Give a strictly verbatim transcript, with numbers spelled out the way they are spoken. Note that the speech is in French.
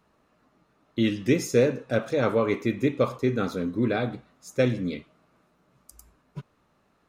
Il décède après avoir été déporté dans un goulag stalinien.